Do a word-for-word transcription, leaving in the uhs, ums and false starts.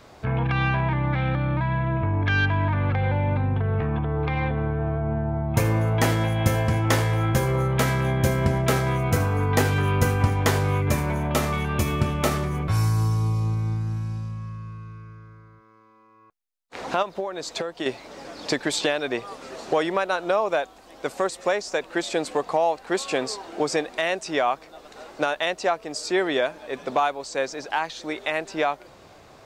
How important is Turkey to Christianity? Well, you might not know that the first place that Christians were called Christians was in Antioch. Now, Antioch in Syria, it, the Bible says, is actually Antioch